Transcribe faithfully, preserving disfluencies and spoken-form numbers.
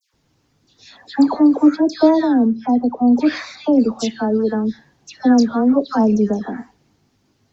از کنکور شد دادم. بعد کنکور خیلی خوشحال بودم. چونم تموم شد عالی دادم.